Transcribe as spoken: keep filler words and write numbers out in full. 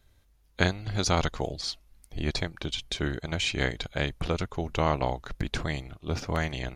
In his articles, he attempted to initiate a political dialogue between Lithuanian